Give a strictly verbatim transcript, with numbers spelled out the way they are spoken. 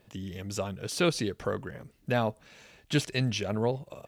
the Amazon Associate Program. Now, just in general, uh,